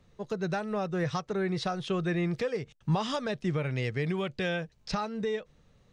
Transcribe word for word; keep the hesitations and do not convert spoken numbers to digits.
මොකද දන්නවාද ඔය හතරවෙනි සංශෝධනයෙන් කළේ මහමැතිවරණය වෙනුවට ඡන්දය